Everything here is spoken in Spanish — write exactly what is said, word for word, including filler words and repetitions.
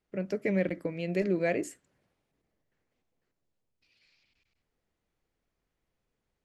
Pronto que me recomiendes lugares.